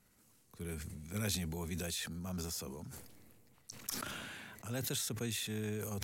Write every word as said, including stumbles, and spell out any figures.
które wyraźnie było widać, mamy za sobą. Ale też chcę powiedzieć o